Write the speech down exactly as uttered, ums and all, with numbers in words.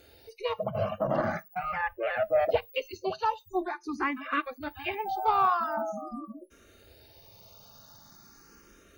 Ja, es ist nicht leicht, Fugger zu sein, aber es macht eher Spaß.